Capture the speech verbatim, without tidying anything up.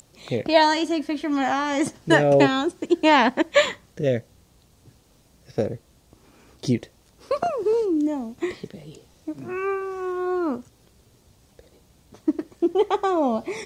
Here. Yeah, I'll let you take a picture of my eyes. That no. counts. Yeah. There. That's better. Cute. No. Hey, baby. Oh. Baby. No.